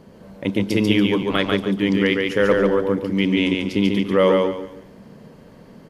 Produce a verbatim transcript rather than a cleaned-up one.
and continue what Michael's been doing, great charitable work in the community, and continue to grow